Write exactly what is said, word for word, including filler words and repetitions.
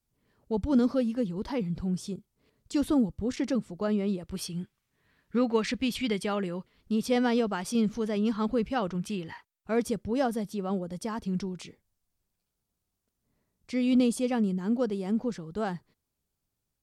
我不能和一个犹太人通信，就算我不是政府官员也不行。如果是必须的交流，你千万要把信附在银行汇票中寄来，而且不要再寄往我的家庭住址。至于那些让你难过的严酷手段，